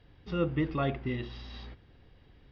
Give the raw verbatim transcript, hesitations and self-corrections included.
It's a bit like this.